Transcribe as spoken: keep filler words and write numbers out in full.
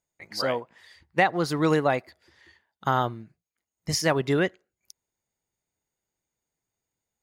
Right. So that was really like, um, this is how we do it.